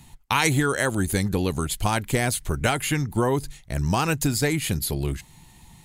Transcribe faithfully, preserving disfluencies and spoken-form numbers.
I Hear Everything delivers podcast production, growth, and monetization solutions.